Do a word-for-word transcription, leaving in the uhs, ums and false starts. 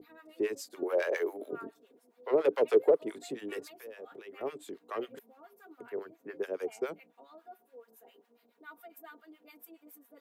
Yes, ouais, ou ou vraiment n'importe quoi, puis aussi l'aspect playground, tu quand même qui ont un petit délire avec ça.